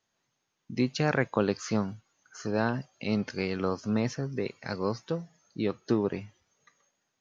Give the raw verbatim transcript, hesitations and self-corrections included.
Dicha recolección se da entre los meses de agosto y octubre.